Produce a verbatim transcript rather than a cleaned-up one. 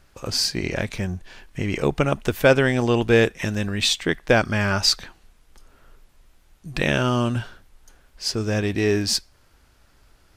let's see, I can maybe open up the feathering a little bit and then restrict that mask down so that it is